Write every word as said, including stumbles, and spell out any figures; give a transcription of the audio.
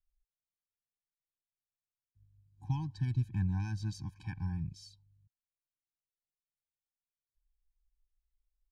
Qualitative Analysis of Cat eins.